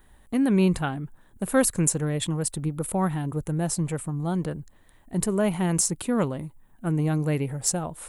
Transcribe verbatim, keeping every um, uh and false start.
In the meantime, the first consideration was to be beforehand with the messenger from London, and to lay hands securely on the young lady herself.